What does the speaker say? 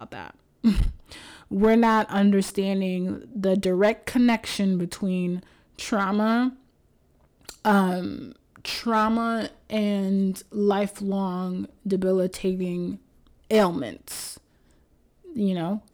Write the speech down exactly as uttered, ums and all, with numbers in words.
about that. We're not understanding the direct connection between trauma, um, trauma and lifelong debilitating ailments. You know,